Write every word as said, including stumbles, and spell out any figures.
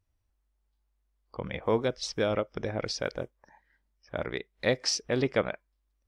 Kom ihåg att vi sparar på det här sättet. Så har vi x är lika med